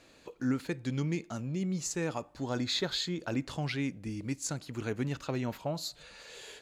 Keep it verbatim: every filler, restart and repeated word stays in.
Le fait de nommer un émissaire pour aller chercher à l'étranger des médecins qui voudraient venir travailler en France,